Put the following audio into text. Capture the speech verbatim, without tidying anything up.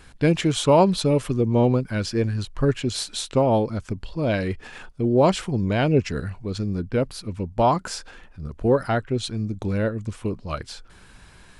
Densher saw himself for the moment as in his purchased stall at the play. The watchful manager was in the depths of a box, and the poor actress in the glare of the footlights.